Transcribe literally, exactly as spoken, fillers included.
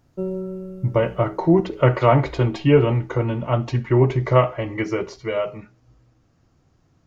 Bei akut erkrankten Tieren können Antibiotika eingesetzt werden.